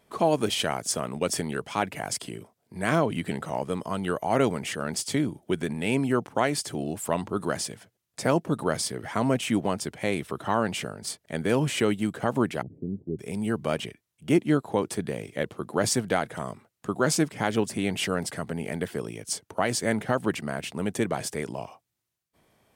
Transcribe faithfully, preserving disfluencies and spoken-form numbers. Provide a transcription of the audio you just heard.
Call the shots on what's in your podcast queue. Now you can call them on your auto insurance too with the Name Your Price tool from Progressive. Tell Progressive how much you want to pay for car insurance, and they'll show you coverage options within your budget. Get your quote today at Progressive dot com. Progressive Casualty Insurance Company and Affiliates. Price and coverage match limited by state law.